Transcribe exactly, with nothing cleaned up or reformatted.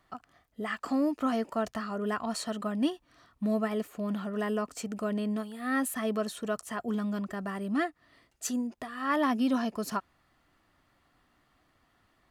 लाखौँ प्रयोगकर्ताहरूलाई असर गर्ने मोबाइल फोनहरूलाई लक्षित गर्ने नयाँ साइबर सुरक्षा उल्लङ्घनका बारेमा चिन्ता लागिरहेको छ।